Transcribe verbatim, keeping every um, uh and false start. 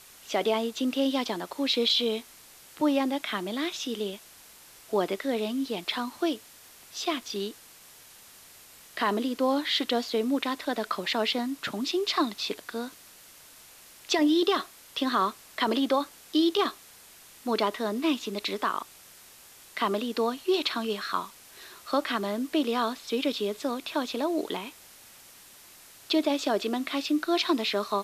小迪阿姨今天要讲的故事是《不一样的卡梅拉》系列，我的个人演唱会下集。卡梅利多试着随穆扎特的口哨声重新唱了起了歌。降一调，听好，卡梅利多，一调。穆扎特耐心地指导。卡梅利多越唱越好，和卡门、贝里奥随着节奏跳起了舞来。就在小鸡们开心歌唱的时候，